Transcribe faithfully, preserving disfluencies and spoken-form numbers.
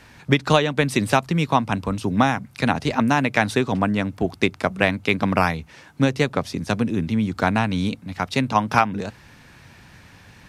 Bitcoin ยังเป็นสินทรัพย์ที่มีความผันผวนสูงมากขณะที่อำนาจในการซื้อของมันยังผูกติดกับแรงเก็งกำไรเมื่อเทียบกับสินทรัพย์อื่นๆที่มีอยู่ก่อนหน้านี้นะครับเช่นทองคำหรือ